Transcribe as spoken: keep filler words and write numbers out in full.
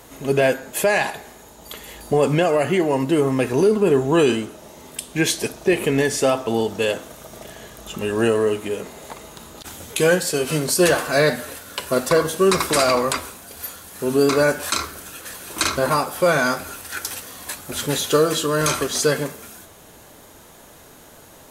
with that fat. I'm going to let it melt right here. What I'm doing, I'm going to make a little bit of roux just to thicken this up a little bit. It's going to be real, real good. Okay, so if you can see, I add a tablespoon of flour, a little bit of that, that hot fat. I'm just going to stir this around for a second.